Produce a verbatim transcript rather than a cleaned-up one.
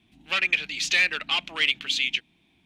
running into the standard operating procedure.